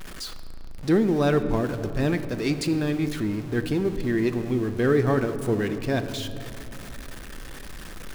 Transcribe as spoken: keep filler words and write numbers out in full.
During the latter part of the Panic of eighteen ninety-three, there came a period when we were very hard up for ready cash.